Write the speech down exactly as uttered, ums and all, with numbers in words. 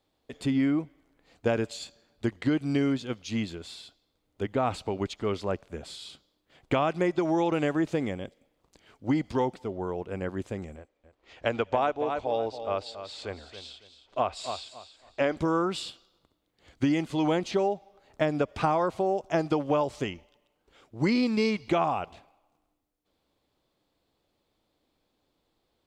to you that it's the good news of Jesus, the gospel, which goes like this. God made the world and everything in it. We broke the world and everything in it. And the Bible, and the Bible calls, calls us, us sinners. sinners. Us. us. Emperors, the influential and the powerful and the wealthy. We need God.